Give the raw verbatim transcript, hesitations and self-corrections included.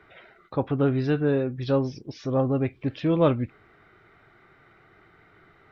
Kapıda vize de biraz sırada bekletiyorlar. Bir